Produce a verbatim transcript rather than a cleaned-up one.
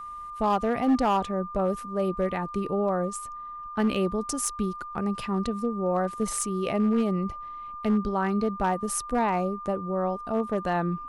Father and daughter both labored at the oars, unable to speak on account of the roar of the sea and wind, and blinded by the spray that whirled over them.